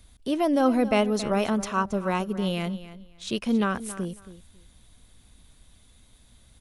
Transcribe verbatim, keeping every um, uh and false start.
Even though her bed was right on top of Raggedy Ann, she could not sleep.